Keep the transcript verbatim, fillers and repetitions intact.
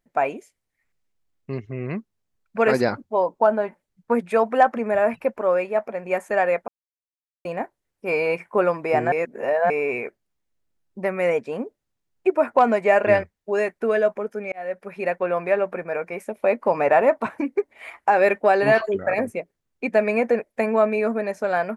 país. Ujú. Por eso, Allá. tipo, cuando, pues yo la primera vez que probé y aprendí a hacer arepa, que es colombiana, Sí, que era de, de Medellín. Y pues cuando ya ya. realmente pude, tuve la oportunidad de pues ir a Colombia, lo primero que hice fue comer arepa, a ver cuál era Uf, la claro. diferencia. Y también he te- tengo amigos venezolanos